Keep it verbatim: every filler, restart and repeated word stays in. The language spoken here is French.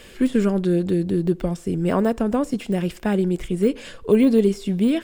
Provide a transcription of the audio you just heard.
plus ce genre de, de, de, de pensées. Mais en attendant, si tu n'arrives pas à les maîtriser, au lieu de les subir,